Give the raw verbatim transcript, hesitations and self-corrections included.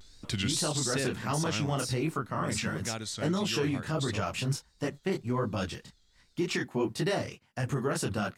To just you tell Progressive how much you want to pay for car insurance, and they'll show you coverage options that fit your budget. Get your quote today at Progressive dot